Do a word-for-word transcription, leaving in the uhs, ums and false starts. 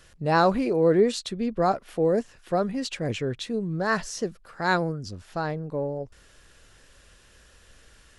Now he orders to be brought forth from his treasure two massive crowns of fine gold.